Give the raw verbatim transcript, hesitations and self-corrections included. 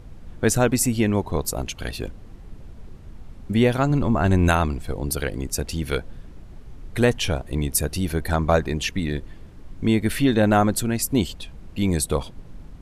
weshalb ich sie hier nur kurz anspreche. Wir rangen um einen Namen für unsere Initiative. Gletscherinitiative kam bald ins Spiel. Mir gefiel der Name zunächst nicht, ging es doch.